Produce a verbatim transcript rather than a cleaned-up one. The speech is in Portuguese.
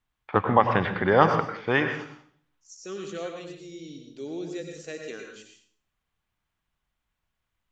Foi com bastante criança que fez? São jovens de doze a dezessete anos.